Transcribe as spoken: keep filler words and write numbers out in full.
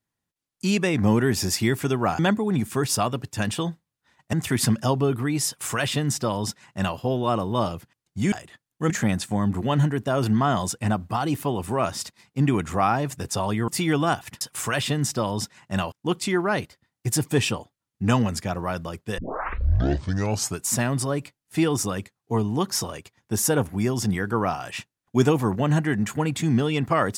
eBay Motors is here for the ride. Remember when you first saw the potential? And through some elbow grease, fresh installs, and a whole lot of love, you transformed one hundred thousand miles and a body full of rust into a drive that's all your to your left. Fresh installs and a look to your right. It's official. No one's got a ride like this. Anything else that sounds like, feels like, or looks like the set of wheels in your garage. With over one hundred twenty-two million parts,